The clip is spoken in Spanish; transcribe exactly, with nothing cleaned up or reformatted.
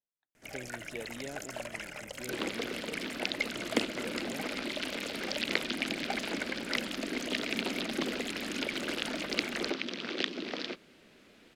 Se iniciaría en el municipio de